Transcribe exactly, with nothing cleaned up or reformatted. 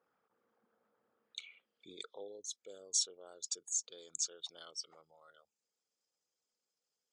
The old bell survives to this day and serves now as a memorial.